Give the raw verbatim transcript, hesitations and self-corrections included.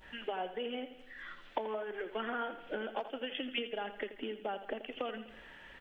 वाज़ेह है और वहाँ अपोजिशन भी इदराक करती है इस बात का कि फौरन